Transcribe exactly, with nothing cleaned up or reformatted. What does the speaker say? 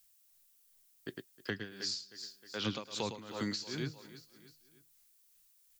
O que é que é isso? É juntar pessoal que não é conhecido?